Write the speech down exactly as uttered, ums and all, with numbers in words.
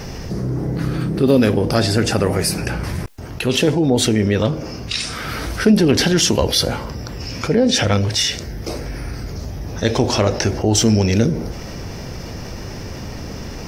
뜯어내고 다시 설치하도록 하겠습니다. 교체 후 모습입니다. 흔적을 찾을 수가 없어요. 그래야지 잘한 거지. 에코카라트 보수 무늬는